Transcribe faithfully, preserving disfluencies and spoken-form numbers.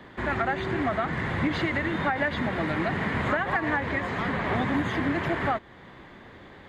Araştırmadan bir şeyleri paylaşmamalarını, zaten herkes olduğumuz şu günde çok fazla